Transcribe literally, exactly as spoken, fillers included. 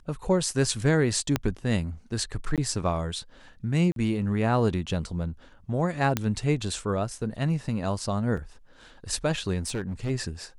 Of course, this very stupid thing, this caprice of ours, may be in reality, gentlemen, more advantageous for us than anything else on earth, especially in certain cases.